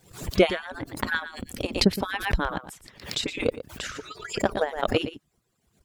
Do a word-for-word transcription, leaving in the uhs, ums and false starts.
down um, into five parts to truly allow each